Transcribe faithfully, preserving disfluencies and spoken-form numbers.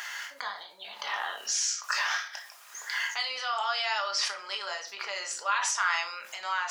got in your desk. And he's all, oh yeah, it was from Leela's, because last time, in the last